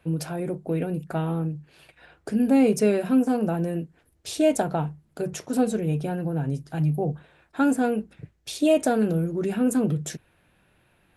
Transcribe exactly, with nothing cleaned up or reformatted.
너무 자유롭고 이러니까. 근데 이제 항상 나는 피해자가 그 축구 선수를 얘기하는 건 아니, 아니고 항상 피해자는 얼굴이 항상 노출.